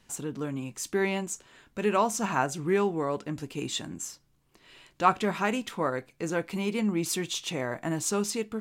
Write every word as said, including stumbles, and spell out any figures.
multifaceted learning experience, but it also has real-world implications. Doctor Heidi Twork is our Canadian Research Chair and Associate